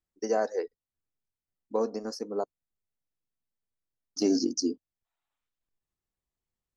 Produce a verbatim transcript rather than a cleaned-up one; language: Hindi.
इंतजार है। बहुत दिनों से मुलाकात। जी जी जी।